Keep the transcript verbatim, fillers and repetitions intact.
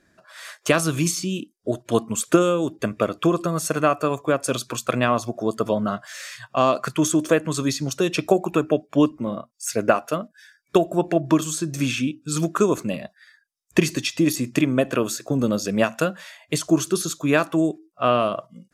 Тя зависи от плътността, от температурата на средата, в която се разпространява звуковата вълна. А, като съответно зависимостта е, че колкото е по-плътна средата, толкова по-бързо се движи звука в нея. триста четиридесет и три метра в секунда на Земята е скоростта, с която а,